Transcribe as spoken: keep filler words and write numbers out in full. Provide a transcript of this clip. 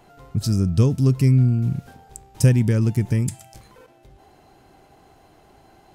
which is a dope looking teddy bear looking thing.